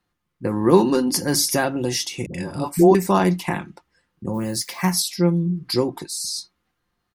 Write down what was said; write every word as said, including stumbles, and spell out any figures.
The Romans established here a fortified camp known as Castrum Drocas.